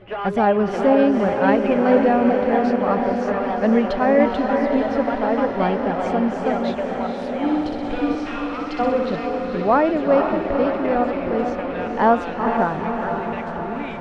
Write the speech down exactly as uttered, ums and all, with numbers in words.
As I was saying, when I can lay down the cares of office and retire to the sweets of private life and some such sweet, peace, intelligent, wide-awake, and patriotic place as Hawkeye.